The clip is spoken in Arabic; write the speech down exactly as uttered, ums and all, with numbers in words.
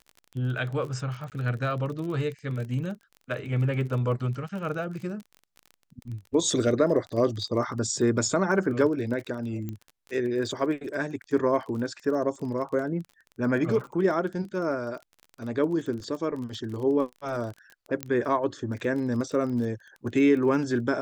الأجواء بصراحة في الغردقة برضو هي كمدينة لا جميلة جدا برضو. أنت رحت الغردقة قبل كده؟ بص الغردقه ما رحتهاش بصراحه، بس بس انا عارف اه. الجو اللي هناك يعني. إيه، صحابي اهلي كتير راحوا وناس كتير اعرفهم راحوا يعني. لما بيجوا اه. يحكوا لي، عارف انت، انا جوي في السفر مش اللي هو احب اقعد في مكان مثلا اوتيل وانزل بقى